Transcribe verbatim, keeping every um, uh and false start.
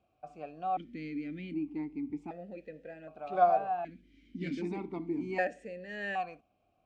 hacia el norte de América, que empezamos muy temprano a trabajar. Claro. Y, y a entonces, cenar también. Y a cenar.